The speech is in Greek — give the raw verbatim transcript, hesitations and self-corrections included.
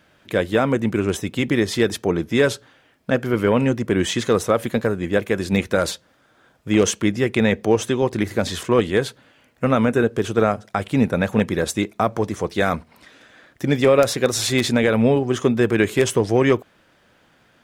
Καγιά με την πυροσβεστική υπηρεσία της πολιτείας να επιβεβαιώνει ότι οι περιουσίες καταστράφηκαν κατά τη διάρκεια της νύχτας. Δύο σπίτια και ένα υπόστηγο τυλίχθηκαν στις φλόγες, ενώ ένα μέτρα περισσότερα ακίνητα να έχουν επηρεαστεί από τη φωτιά. Την ίδια ώρα, σε κατάσταση συναγερμού βρίσκονται περιοχές στο βόρειο